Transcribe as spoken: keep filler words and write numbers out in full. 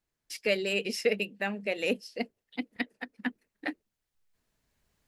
कलेश, एकदम कलेश।